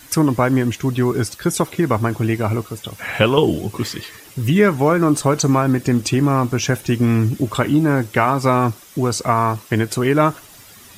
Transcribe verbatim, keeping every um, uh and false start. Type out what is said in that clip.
Und bei mir im Studio ist Christoph Kehlbach, mein Kollege. Hallo Christoph. Hallo, grüß dich. Wir wollen uns heute mal mit dem Thema beschäftigen: Ukraine, Gaza, U S A, Venezuela.